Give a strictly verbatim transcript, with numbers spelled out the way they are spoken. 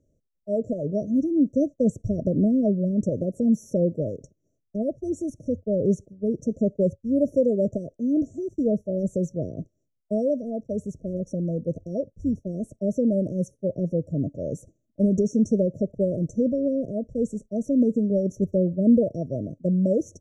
Okay, well, I didn't get this pot, but now I want it. That sounds so great. Our Places cookware is great to cook with, beautiful to look at, and healthier for us as well. All of Our Places products are made without P FAS, also known as forever chemicals. In addition to their cookware and tableware, Our Places is also making waves with their Wonder Oven, the most